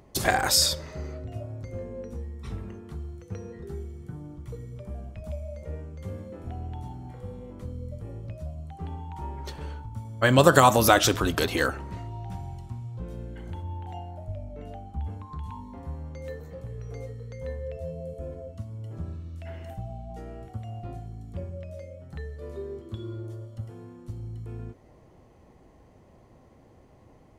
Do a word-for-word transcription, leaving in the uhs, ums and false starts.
Pass. I mean, Mother Gothel's actually pretty good here.